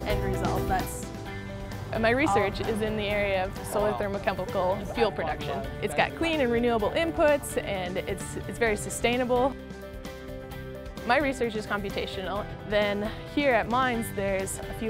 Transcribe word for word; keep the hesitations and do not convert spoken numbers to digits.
end result. That's My research is in the area of solar thermochemical fuel production. It's got clean and renewable inputs, and it's, it's very sustainable. My research is computational. Then here at Mines, there's a few